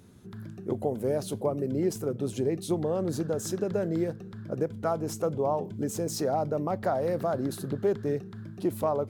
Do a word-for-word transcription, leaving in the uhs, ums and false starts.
Eu converso com a ministra dos Direitos Humanos e da Cidadania, a deputada estadual licenciada Macaé Evaristo, do P T, que fala